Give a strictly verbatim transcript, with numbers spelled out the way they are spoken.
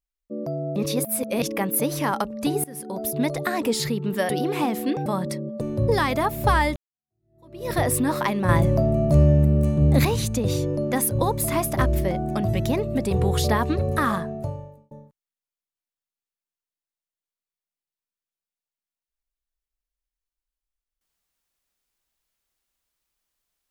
Ist sie echt ganz sicher, ob dieses Obst mit A geschrieben wird. Du ihm helfen wird. Leider falsch. Probiere es noch einmal. Richtig, das Obst heißt Apfel und beginnt mit dem Buchstaben A.